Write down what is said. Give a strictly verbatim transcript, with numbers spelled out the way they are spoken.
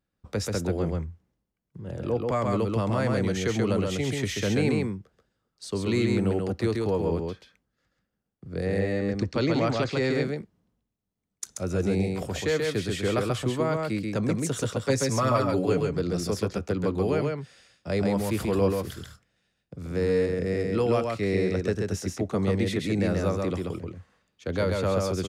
לחפש את הגורם. לא פעם ולא פעמיים אני יושב מול אנשים ששנים סובלים מנוירופתיות כואבות, ומטופלים רק לכאבים. אז אני חושב שזו שאלה חשובה, כי תמיד צריך לחפש מה הגורם, ולנסות לטפל בגורם, האם הוא הפיך או לא הפיך. ולא רק לתת את הסיפוק המיידי של הנה עזרתי לחולה. שאגב, אפשר לעשות את